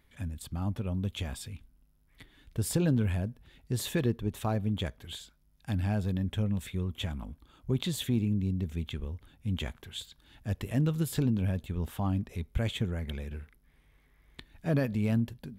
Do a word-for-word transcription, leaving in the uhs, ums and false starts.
and it's mounted on the chassis. The cylinder head is fitted with five injectors and has an internal fuel channel, which is feeding the individual injectors. At the end of the cylinder head, you will find a pressure regulator. And at the end,